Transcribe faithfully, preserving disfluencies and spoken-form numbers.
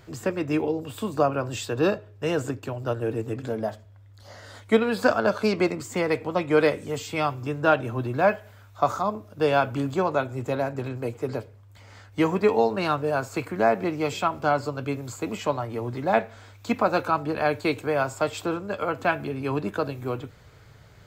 istemediği olumsuz davranışları ne yazık ki ondan öğrenebilirler. Günümüzde alakayı benimseyerek buna göre yaşayan dindar Yahudiler haham veya bilgi olarak nitelendirilmektedir. Yahudi olmayan veya seküler bir yaşam tarzını benimsemiş olan Yahudiler, kipa takan bir erkek veya saçlarını örten bir Yahudi kadın gördük